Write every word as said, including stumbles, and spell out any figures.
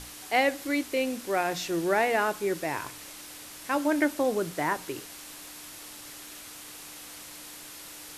everything brush right off your back. How wonderful would that be?